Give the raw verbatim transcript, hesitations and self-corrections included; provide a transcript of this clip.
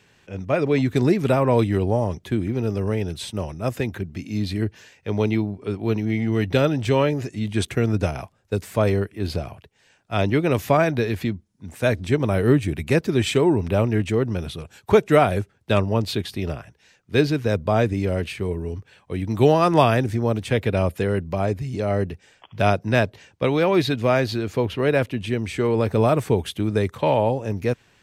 And by the way, you can leave it out all year long, too, even in the rain and snow. Nothing could be easier. And when you when you were done enjoying, you just turn the dial. That fire is out. Uh, and you're going to find, if you, in fact, Jim and I urge you to get to the showroom down near Jordan, Minnesota. Quick drive down one sixty-nine. Visit that By the Yard showroom, or you can go online if you want to check it out there at by the yard dot net. But we always advise uh, folks right after Jim's show, like a lot of folks do, they call and get